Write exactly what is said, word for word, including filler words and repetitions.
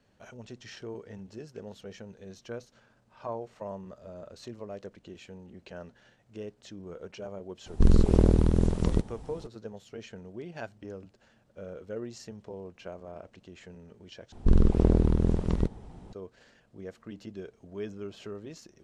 I wanted to show in this demonstration is just how from uh, a Silverlight application you can get to a, a Java web service. So for the purpose of the demonstration, we have built a very simple Java application which actually so we have created a weather service